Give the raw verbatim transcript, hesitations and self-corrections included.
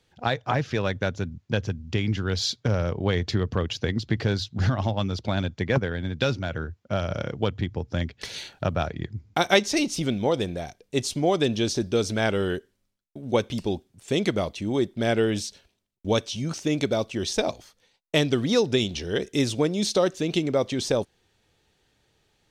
I, I feel like that's a that's a dangerous uh, way to approach things, because we're all on this planet together, and it does matter uh, what people think about you. I'd say it's even more than that. It's more than just it does matter what people think about you. It matters what you think about yourself. And the real danger is when you start thinking about yourself